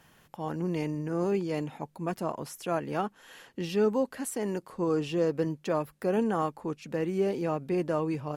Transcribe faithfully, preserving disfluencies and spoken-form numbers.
قانون نو ین حکومت استرالیا جبو کسین که جبن جاف کرنا کوچبری یا بیداوی ها